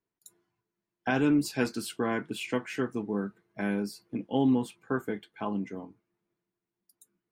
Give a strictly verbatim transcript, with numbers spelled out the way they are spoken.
Adams has described the structure of the work as "an almost perfect palindrome".